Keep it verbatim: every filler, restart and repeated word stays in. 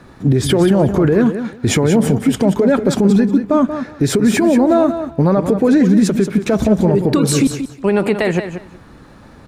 des surveillants en colère. Les surveillants sont plus qu'en colère parce qu'on ne nous écoute pas. Des solutions, on en a. On en a proposé. Je vous dis, ça fait plus de quatre ans qu'on en propose. Bruno Kettel, je...